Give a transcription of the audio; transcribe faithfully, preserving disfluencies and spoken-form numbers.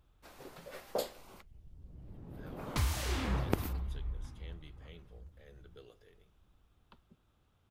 Sickness can be painful and debilitating.